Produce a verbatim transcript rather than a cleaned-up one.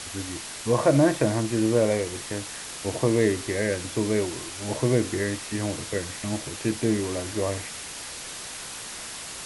自己。我很难想象，就是未来有一天，我会为别人做为我，我会为别人牺牲我的个人生活，这对于我来说还是